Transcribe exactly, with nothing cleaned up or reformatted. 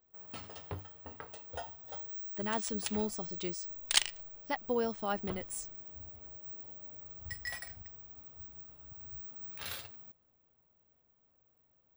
Then add some small sausages. Let boil five minutes.